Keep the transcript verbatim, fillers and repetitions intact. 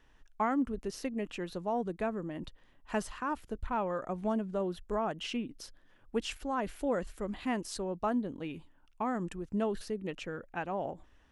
armed with the signatures of all the government, has half the power of one of those broad sheets, which fly forth from hence so abundantly, armed with no signature at all.